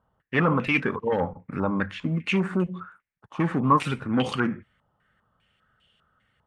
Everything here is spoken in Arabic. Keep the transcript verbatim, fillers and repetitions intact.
غير لما تيجي تقراه، لما تيجي تشوفه تشوفه بنظرة المخرج.